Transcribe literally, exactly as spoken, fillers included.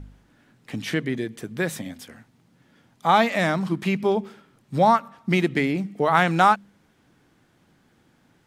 contributed to this answer. I am who people want me to be, or I am not